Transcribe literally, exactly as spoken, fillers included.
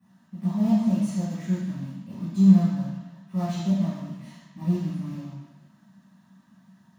If the whole face held the truth from me, it would do no good, for I should get no relief, not even from you.